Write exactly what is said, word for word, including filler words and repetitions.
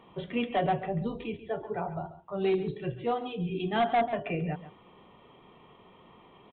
Scritta da Kazuki Sakuraba con le illustrazioni di Hinata Takeda.